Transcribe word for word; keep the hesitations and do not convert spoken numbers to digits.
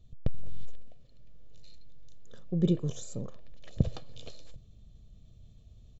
убери курсор